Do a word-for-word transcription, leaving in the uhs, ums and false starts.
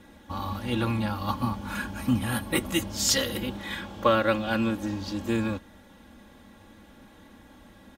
Ah, ilong niya, oh. Nangyari din siya eh. Parang ano din siya din.